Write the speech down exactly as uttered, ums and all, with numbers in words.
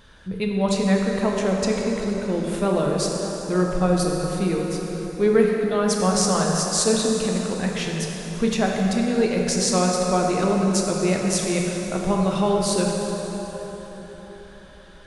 In what in agriculture are technically called fallows, the repose of the fields, we recognise by science certain chemical actions which are continually exercised by the elements of the atmosphere upon the whole surface